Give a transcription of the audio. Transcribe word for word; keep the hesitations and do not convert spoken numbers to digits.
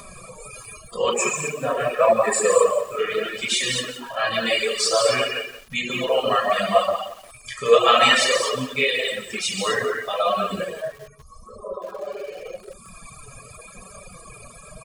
또 죽는 나라 가운데서 그를 계시는 하나님의 역사를 믿음으로 말미암아 그 안에서 함께 느끼심을 바랍니다.